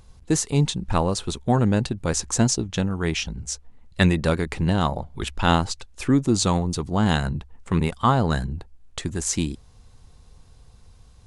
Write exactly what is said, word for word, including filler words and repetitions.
This ancient palace was ornamented by successive generations, and they dug a canal which passed through the zones of land from the island to the sea.